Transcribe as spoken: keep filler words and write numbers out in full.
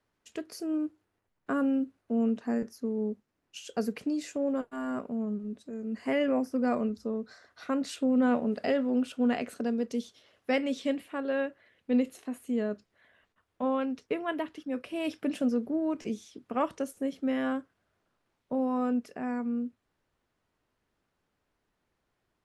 Stützen an und halt so, Sch- also Knieschoner und äh, einen Helm auch sogar und so Handschoner und Ellbogenschoner extra, damit ich, wenn ich hinfalle, mir nichts passiert. Und irgendwann dachte ich mir, okay, ich bin schon so gut, ich brauche das nicht mehr. Und ähm,